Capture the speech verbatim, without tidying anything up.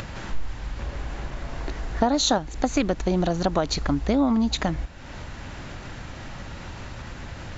Хорошо, спасибо твоим разработчикам, ты умничка.